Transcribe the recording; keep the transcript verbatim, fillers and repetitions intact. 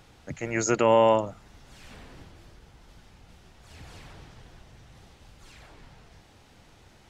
I can use it all.